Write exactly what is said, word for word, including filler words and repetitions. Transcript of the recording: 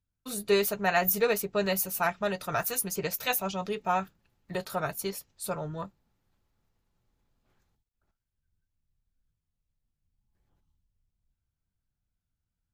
de cette maladie-là, ben, c'est pas nécessairement le traumatisme, mais c'est le stress engendré par le traumatisme, selon moi.